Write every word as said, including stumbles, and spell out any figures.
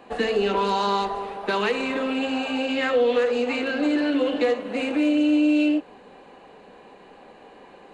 سيرا فويل يومئذ للمكذبين